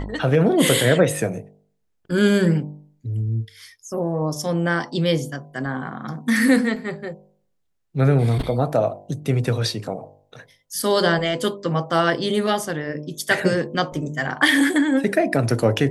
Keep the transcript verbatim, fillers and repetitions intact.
食べ物とかやばいっすよね。うん。うん。そう、そんなイメージだったな。まあでもなんかまた行ってみてほしいかも。そうだね。ちょっとまたユニバーサル行きたくなってみたら。世界観とかは結